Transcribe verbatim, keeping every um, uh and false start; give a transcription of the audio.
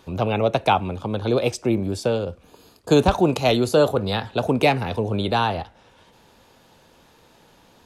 ผมทำงานนวัตกรรมมันมันเขาเรียกว่า extreme user คือถ้าคุณแคร์ user คนนี้แล้วคุณแก้ปัญหาคนคนนี้ได้อะ